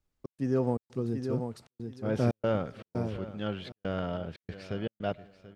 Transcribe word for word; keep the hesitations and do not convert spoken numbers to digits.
Les vidéos vont exploser. Les vidéos vont exploser. Ouais, c'est ça. Faut, faut tenir jusqu'à jusqu'à ce que ça vienne. Mais